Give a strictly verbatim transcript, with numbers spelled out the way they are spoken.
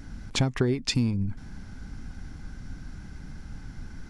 Chapter eighteen.